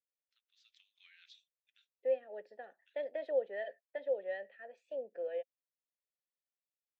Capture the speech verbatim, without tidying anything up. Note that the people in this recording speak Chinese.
对呀，我知道，但是但是我觉得但是我觉得他的性格